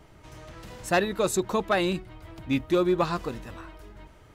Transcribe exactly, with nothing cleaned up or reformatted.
शारीरिक सुख पाई द्वितीय विवाह करदेला।